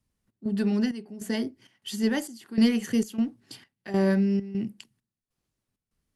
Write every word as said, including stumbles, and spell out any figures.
ou demander des conseils. Je sais pas si tu connais l'expression, hem